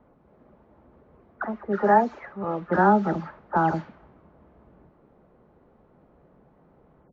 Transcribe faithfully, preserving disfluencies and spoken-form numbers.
Как играть в Brawl Stars?